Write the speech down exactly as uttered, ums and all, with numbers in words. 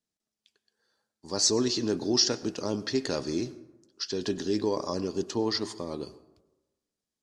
Was soll ich in der Großstadt mit einem Pkw? Stellte Gregor eine rhetorische Frage.